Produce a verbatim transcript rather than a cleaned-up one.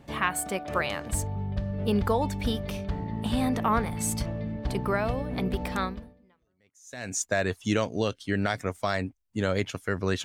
fantastic brands in Gold Peak and Honest to grow and become. It makes sense that if you don't look, you're not going to find, you know, atrial fibrillation